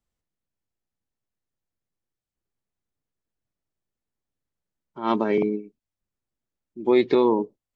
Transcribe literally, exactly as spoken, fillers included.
हाँ भाई, वही तो।